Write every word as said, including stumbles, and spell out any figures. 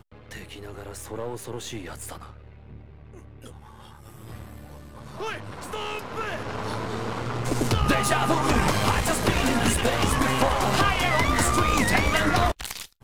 敵ながら空恐ろしいやつだな。おい、ストップ！Deja vu, I just been in the space before. Higher on the street, and then